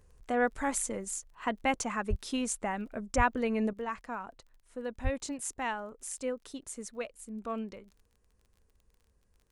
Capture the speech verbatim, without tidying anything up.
Their oppressors had better have accused them of dabbling in the black art, for the potent spell still keeps his wits in bondage.